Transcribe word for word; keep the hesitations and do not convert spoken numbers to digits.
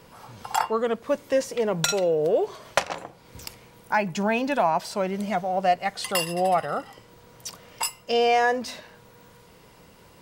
We're going to put this in a bowl. I drained it off so I didn't have all that extra water. And